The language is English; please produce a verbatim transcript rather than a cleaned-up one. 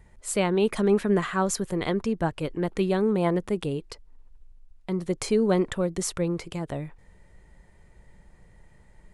Sammy, coming from the house with an empty bucket, met the young man at the gate, and the two went toward the spring together.